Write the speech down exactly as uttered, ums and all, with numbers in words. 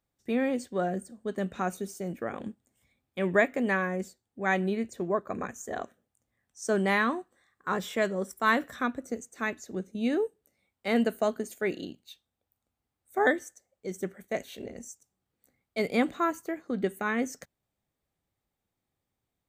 experience was with imposter syndrome and recognized where I needed to work on myself. So now I'll share those five competence types with you and the focus for each. First is the perfectionist, an imposter who defines